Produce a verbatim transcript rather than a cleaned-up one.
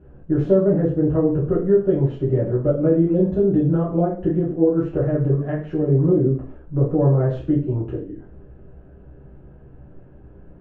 Your servant has been told to put your things together, but Lady Linton did not like to give orders to have them actually moved before my speaking to you.